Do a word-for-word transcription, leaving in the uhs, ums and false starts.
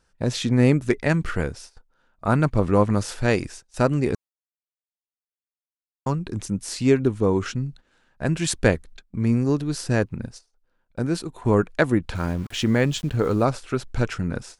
As she named the Empress, Anna Pavlovna's face suddenly assumed in sincere devotion and respect mingled with sadness, and this occurred every time she mentioned her illustrious patroness,